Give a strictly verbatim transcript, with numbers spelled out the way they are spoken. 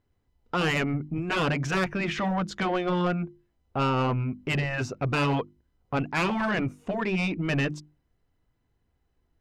I am not exactly sure what's going on. Um, it is about an hour and forty-eight minutes